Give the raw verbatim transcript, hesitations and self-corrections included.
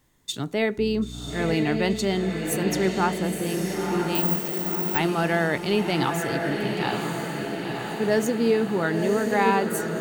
Therapy, early intervention, sensory processing, feeding, fine motor, anything else that you can think of. For those of you who are newer grads,